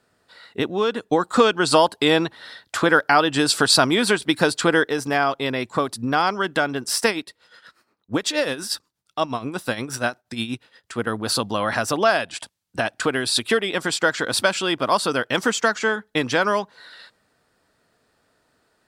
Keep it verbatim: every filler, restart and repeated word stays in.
It would or could result in Twitter outages for some users because Twitter is now in a, quote, non-redundant state, which is among the things that the Twitter whistleblower has alleged. That Twitter's security infrastructure especially, but also their infrastructure in general,